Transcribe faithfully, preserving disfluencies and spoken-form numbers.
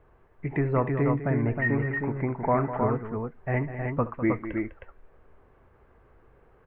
It is obtained by mixing, cooking corn flour and buckwheat.